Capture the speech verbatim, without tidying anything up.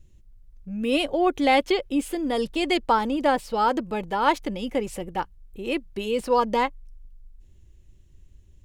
में होटलै च इस नलके दे पानी दा सोआद बर्दाश्त नेईं करी सकदा, एह् बेसोआदा ऐ।